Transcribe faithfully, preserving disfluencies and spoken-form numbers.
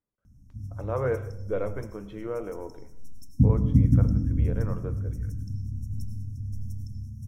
Halaber, Garapen Kontseilua legoke, hots gizarte zibilaren ordezkariak.